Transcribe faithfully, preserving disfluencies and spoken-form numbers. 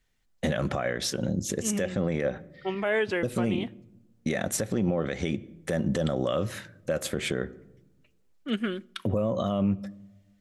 and umpires. And it's, it's mm-hmm. definitely a umpires are funny. Yeah, it's definitely more of a hate than than a love. That's for sure. Mm-hmm. Well, um,